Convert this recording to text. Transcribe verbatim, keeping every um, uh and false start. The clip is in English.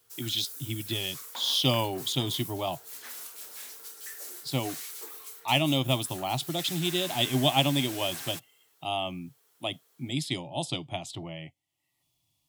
it was just, he did it so, so super well. So I don't know if that was the last production he did. I, it, I don't think it was, but um, like Maceo also passed away.